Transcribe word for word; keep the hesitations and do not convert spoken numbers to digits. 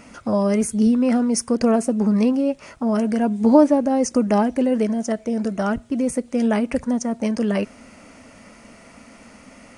और इस घी में हम इसको थोड़ा सा भूनेंगे। और अगर आप बहुत ज़्यादा इसको डार्क कलर देना चाहते हैं तो डार्क भी दे सकते हैं, लाइट रखना चाहते हैं तो लाइट।